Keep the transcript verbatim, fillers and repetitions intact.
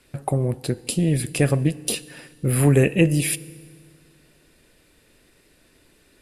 Un comte Kiev Kerbikh voulait édifier